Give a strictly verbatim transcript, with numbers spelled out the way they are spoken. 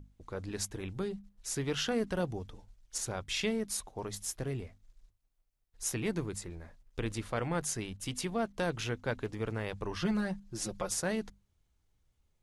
для стрельбы совершает работу, сообщает скорость стреле. Следовательно, при деформации тетива так же, как и дверная пружина, запасает